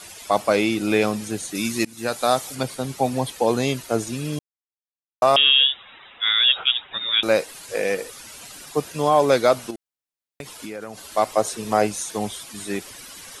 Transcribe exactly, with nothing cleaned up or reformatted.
Papa aí, Leão dezesseis, ele já tá começando com algumas polêmicas. É, continuar o legado do que era um Papa assim mais, vamos dizer,